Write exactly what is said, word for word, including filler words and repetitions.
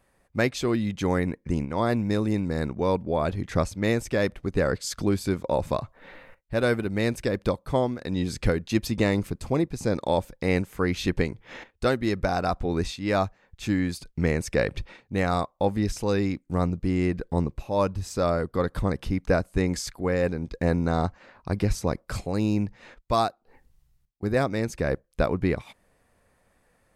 Make sure you join the nine million men worldwide who trust Manscaped with our exclusive offer. Head over to manscaped dot com and use the code GYPSYGANG for twenty percent off and free shipping. Don't be a bad apple this year. Choose Manscaped. Now, obviously, run the beard on the pod, so got to kind of keep that thing squared and, and uh, I guess, like, clean. But without Manscaped, that would be a